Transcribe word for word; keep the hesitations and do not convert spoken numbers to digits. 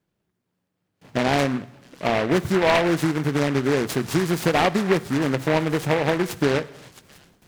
And I am uh, with you always, even to the end of the age. So Jesus said, I'll be with you in the form of this Holy Spirit.